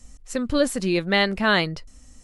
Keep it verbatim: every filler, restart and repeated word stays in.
Simplicity of mankind.